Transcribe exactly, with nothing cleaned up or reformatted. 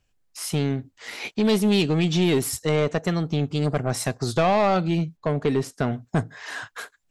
Sim. E mas, amigo, me diz, é, tá tendo um tempinho pra passear com os dog? Como que eles estão?